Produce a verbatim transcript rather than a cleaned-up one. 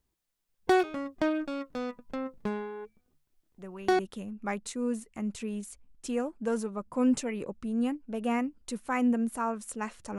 The way they came, by twos and threes, till those of a contrary opinion began to find themselves left alone.